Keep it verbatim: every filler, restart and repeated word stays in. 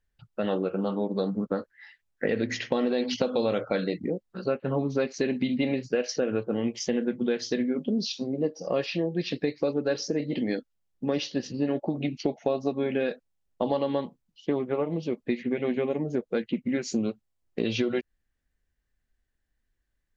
kanallarından oradan buradan ya da kütüphaneden kitap alarak hallediyor. Zaten havuz dersleri bildiğimiz dersler, zaten on iki senedir bu dersleri gördüğümüz için millet aşina olduğu için pek fazla derslere girmiyor. Ama işte sizin okul gibi çok fazla böyle aman aman şey hocalarımız yok, tecrübeli hocalarımız yok. Belki biliyorsunuz. E, jeoloji